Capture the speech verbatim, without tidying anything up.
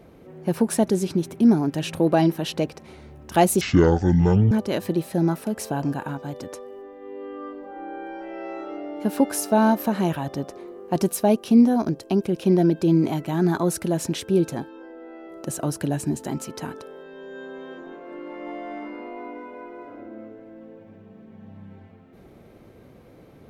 Herr Fuchs hatte sich nicht immer unter Strohballen versteckt. dreißig Jahre lang hatte er für die Firma Volkswagen gearbeitet. Herr Fuchs war verheiratet, hatte zwei Kinder und Enkelkinder, mit denen er gerne ausgelassen spielte. Das ausgelassen ist ein Zitat.